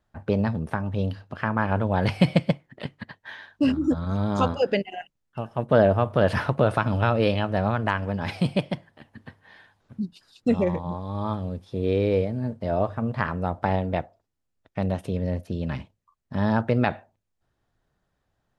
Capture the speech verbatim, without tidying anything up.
เป็นนะผมฟังเพลงข้างบ้านเขาทุกวันเลยอ๋อเขาเปิดเป็นอะไรเขาเขาเปิดเขาเปิดเขาเปิดฟังของเขาเองครับแต่ว่ามันดังไปหน่อยอ๋อโอเคงั้นเดี๋ยวคำถามต่อไปเป็นแบบแฟนตาซีแฟนตาซีหน่อยอ่าเป็นแบบ